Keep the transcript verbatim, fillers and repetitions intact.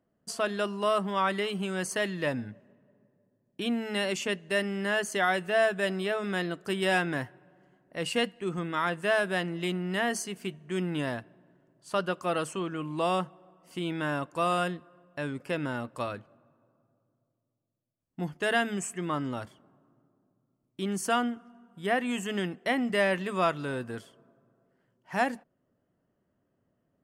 sallallahu aleyhi ve sellem İnne eşedden nâsi azâben yevmel kıyâmeh eşedduhum azâben linnâsi fid dünya. Sadaka Resulullah fîmâ kâl ev kemâ kâl. Muhterem Müslümanlar, İnsan yeryüzünün en değerli varlığıdır. Her